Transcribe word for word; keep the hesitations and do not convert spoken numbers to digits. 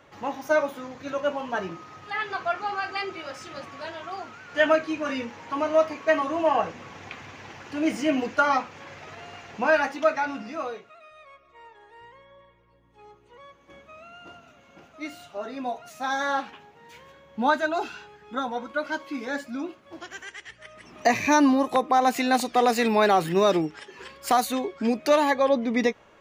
মই সঁচা কৈছো উকিলকে ফোন মাৰিম প্লান নকৰব মই প্লান দিবছি বস্তু নৰো তে মই কি কৰিম তোমাৰ লগত থাকতে নৰো মই তুমি যি মুতা মই ৰাতিপুৱা গান উঠলি হয় ই সৰি মকসা মই জানো ব্ৰহ্মপুত্ৰ খাত ফিহে আছিলো এখন মোৰ কপাল আছিল না চতাল আছিল মই নাজনো আৰু চাচু মুতৰ সাগৰত ডুবি থাক